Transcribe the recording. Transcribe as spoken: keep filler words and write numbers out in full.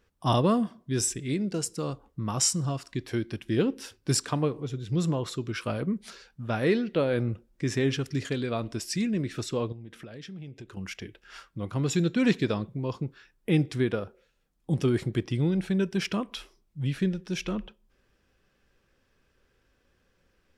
Aber wir sehen, dass da massenhaft getötet wird. Das kann man, also das muss man auch so beschreiben, weil da ein gesellschaftlich relevantes Ziel, nämlich Versorgung mit Fleisch, im Hintergrund steht. Und dann kann man sich natürlich Gedanken machen, entweder unter welchen Bedingungen findet das statt, wie findet das statt?